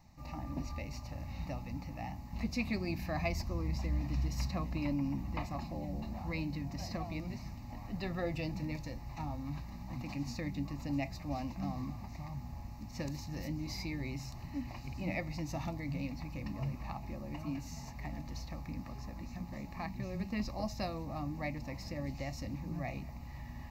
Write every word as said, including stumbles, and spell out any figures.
time and space to delve into that. Particularly for high schoolers, there are the dystopian, there's a whole range of dystopian, Divergent, and there's a, um, I think Insurgent is the next one. Um, so this is a new series. You know, ever since the Hunger Games became really popular, these kind of dystopian books have become very popular. But there's also um, writers like Sarah Dessen who write